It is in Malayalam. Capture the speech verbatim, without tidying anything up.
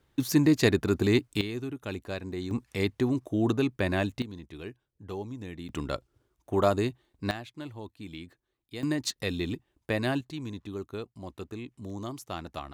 വുൾവ്സിന്റെ ചരിത്രത്തിലെ ഏതൊരു കളിക്കാരന്റെയും ഏറ്റവും കൂടുതൽ പെനാൽറ്റി മിനിറ്റുകൾ ഡോമി നേടിയിട്ടുണ്ട്, കൂടാതെ national hockey league, N H എല്ലിൽ പെനാൽറ്റി മിനിറ്റുകൾക്ക് മൊത്തത്തിൽ മൂന്നാം സ്ഥാനത്താണ്.